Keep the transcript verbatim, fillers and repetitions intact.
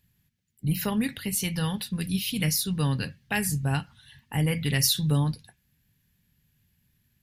Les formules précédentes modifient la sous-bande passe-bas à l'aide de la sous-bande